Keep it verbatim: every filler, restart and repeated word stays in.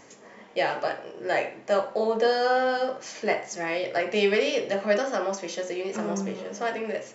Yeah, but like the older flats right like they really the corridors are more spacious the units are more spacious so I think that's